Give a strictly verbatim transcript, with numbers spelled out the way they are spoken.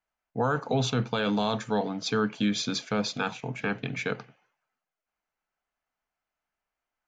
Warwick also play a large role in Syracuse's first national championship.